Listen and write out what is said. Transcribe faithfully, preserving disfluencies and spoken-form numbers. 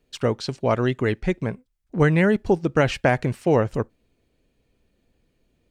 strokes of watery gray pigment. Where Neri pulled the brush back and forth or